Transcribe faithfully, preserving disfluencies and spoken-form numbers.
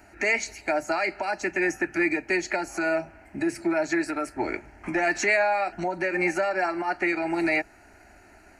Ca să ai pace, trebuie să te pregătești ca să descurajezi războiul. De aceea, modernizarea armatei române